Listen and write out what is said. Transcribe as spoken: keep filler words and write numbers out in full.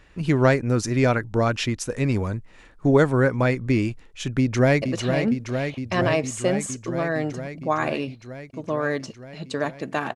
He write in those idiotic broadsheets that anyone, whoever it might be, should be dragged, dragged, dragged, and I've since learned why the Lord had directed that